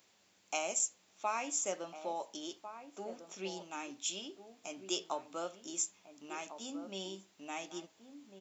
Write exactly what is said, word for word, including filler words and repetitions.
S five seven four eight two three nine G and date of birth is nineteen May nineteen